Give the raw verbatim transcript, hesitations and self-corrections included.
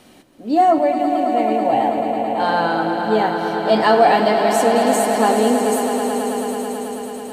Yeah, we're doing very well. Um, yeah, and our anniversary is coming this